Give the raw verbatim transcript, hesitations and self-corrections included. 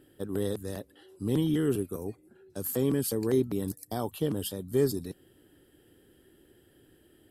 had read that many years ago, a famous Arabian alchemist had visited